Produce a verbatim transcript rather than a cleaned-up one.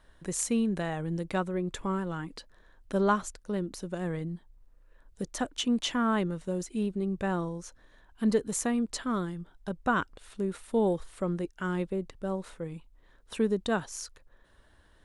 The scene there in the gathering twilight, the last glimpse of Erin, the touching chime of those evening bells, and at the same time a bat flew forth from the ivied belfry, through the dusk.